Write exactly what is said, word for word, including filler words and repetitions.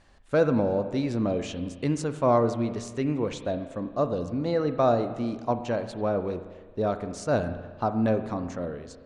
Furthermore, these emotions, insofar as we distinguish them from others merely by the objects wherewith they are concerned, have no contraries.